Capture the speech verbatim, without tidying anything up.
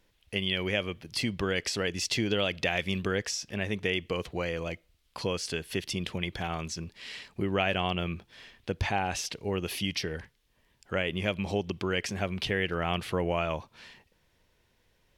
and you know we have a, two bricks, right? These two, they're like diving bricks, and I think they both weigh like close to fifteen, twenty pounds, and we ride on them the past or the future, right? And you have them hold the bricks and have them carry it around for a while.